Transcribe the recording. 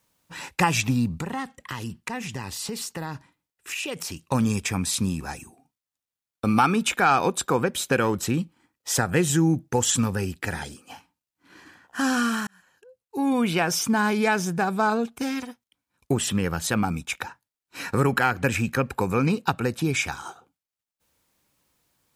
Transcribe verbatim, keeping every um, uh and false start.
Každý brat aj každá sestra, všetci o niečom snívajú. Mamička a ocko Websterovci sa vezú po snovej krajine. Á, úžasná jazda, Walter, usmieva sa mamička. V rukách drží klpko vlny a pletie šál.